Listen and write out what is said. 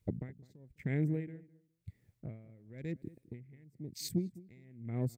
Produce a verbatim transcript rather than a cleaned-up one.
a Microsoft Translator, uh, Reddit enhancement suite, and mouse